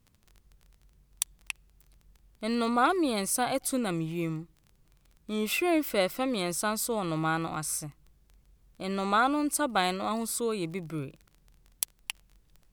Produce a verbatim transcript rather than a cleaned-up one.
Nnomaa mmiɛnsa atu nam wiem. Nhwiren fɛɛfɛ mmiɛnsa nso wɔ nnomaa no ase. Nnomaa no ntaban no ahosuo yɛ bibire.